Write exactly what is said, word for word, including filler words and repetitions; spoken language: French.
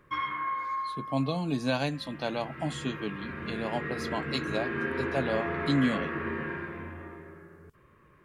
Cependant, les arènes sont alors ensevelies et leur emplacement exact est alors ignoré.